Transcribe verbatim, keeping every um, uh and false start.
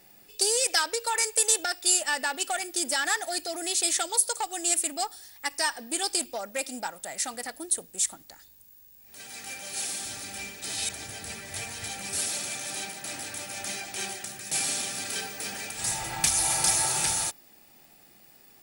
কি দাবি করেন তিনি বা কি দাবি করেন কি জানান ওই তরুণী, সেই সমস্ত খবর নিয়ে ফিরবো একটা বিরতির পর ব্রেকিং বারোটায়। সঙ্গে থাকুন চব্বিশ ঘন্টা।